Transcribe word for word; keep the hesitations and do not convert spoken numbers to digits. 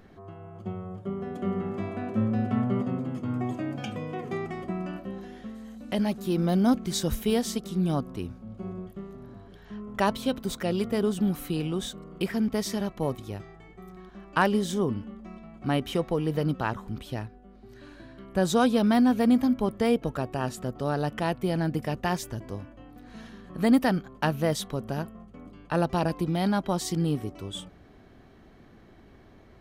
Ένα κείμενο της Σοφίας Σεκινιώτη. Κάποιοι από τους καλύτερους μου φίλους είχαν τέσσερα πόδια. Άλλοι ζουν, μα οι πιο πολλοί δεν υπάρχουν πια. Τα ζώα για μένα δεν ήταν ποτέ υποκατάστατο, αλλά κάτι αναντικατάστατο. Δεν ήταν αδέσποτα, αλλά παρατημένα από ασυνείδητους.